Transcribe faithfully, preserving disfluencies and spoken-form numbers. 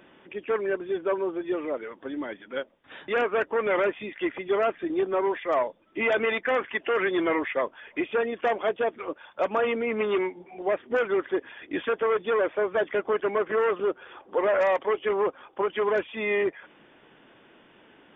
Черт, меня бы здесь давно задержали, вы понимаете, да? Я законы Российской Федерации не нарушал. И американский тоже не нарушал. Если они там хотят моим именем воспользоваться и с этого дела создать какой-то мафиозную против, против России